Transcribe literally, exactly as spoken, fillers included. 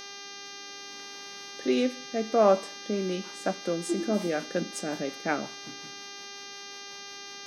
Prif rhaid bod rheini Sadwrn sy'n cofio cynta rhaid cael.